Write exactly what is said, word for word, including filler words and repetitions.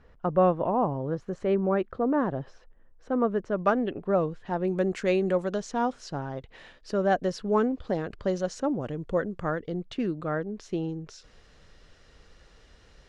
Above all is the same white clematis, some of its abundant growth having been trained over the south side, so that this one plant plays a somewhat important part in two garden scenes.